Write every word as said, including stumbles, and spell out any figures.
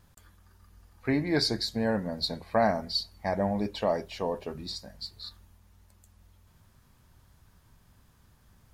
Previous experiments in France had only tried shorter distances.